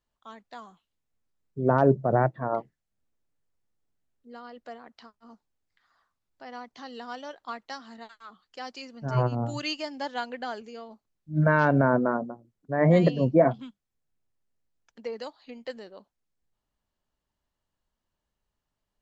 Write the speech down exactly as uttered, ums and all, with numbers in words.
आटा। लाल पराठा। लाल पराठा। पराठा लाल और आटा हरा। क्या चीज बन जाएगी? हाँ। पूरी के अंदर रंग डाल दिया हो। ना ना ना ना। मैं हिंट दूं क्या? नहीं। दे दो, हिंट दे दो।